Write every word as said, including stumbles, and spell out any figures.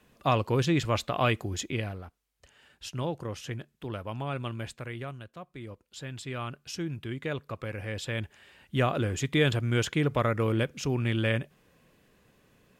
alkoi siis vasta aikuisiällä. Snowcrossin tuleva maailmanmestari Janne Tapio sen sijaan syntyi kelkkaperheeseen ja löysi tiensä myös kilparadoille suunnilleen